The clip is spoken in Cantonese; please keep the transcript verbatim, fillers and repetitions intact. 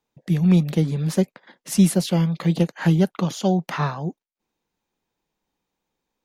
表面嘅掩飾，事實上佢亦係一個鬚刨